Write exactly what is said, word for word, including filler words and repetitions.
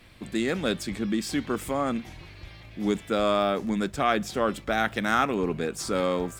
with the inlets, it could be super fun with uh, when the tide starts backing out a little bit. So